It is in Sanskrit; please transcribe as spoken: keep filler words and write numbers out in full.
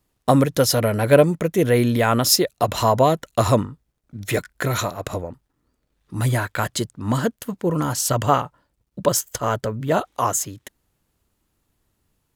अमृतसरनगरं प्रति रैल्यानस्य अभावात् अहं व्यग्रः अभवम्, मया काचित् महत्त्वपूर्णा सभा उपस्थातव्या आसीत्।